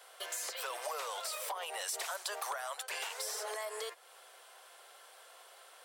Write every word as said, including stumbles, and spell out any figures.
The world's finest underground beats. Splendid.